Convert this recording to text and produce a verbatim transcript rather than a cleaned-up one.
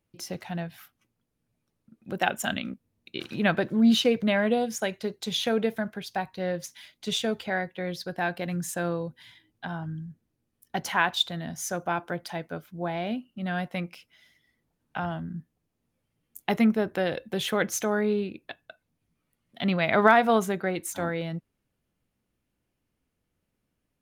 to kind of, without sounding, you know, but reshape narratives, like to to show different perspectives, to show characters without getting so um, attached in a soap opera type of way. You know, I think, um, I think that the the short story, anyway, Arrival is a great story, and